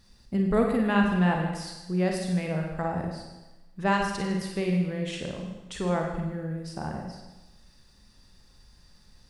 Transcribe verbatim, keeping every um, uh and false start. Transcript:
In broken mathematics, we estimate our prize, vast in its fading ratio to our penurious eyes.